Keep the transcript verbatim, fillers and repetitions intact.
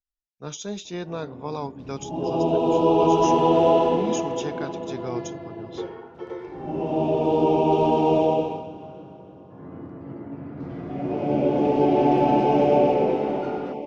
Na szczęście jednak wolał widocznie zostać przy towarzyszu, niż uciekać, gdzie go oczy poniosły.